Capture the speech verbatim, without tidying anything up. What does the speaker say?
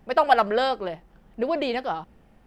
ไม่ต้องมาลำเลิกเลยนึกว่าดีนักเหรอ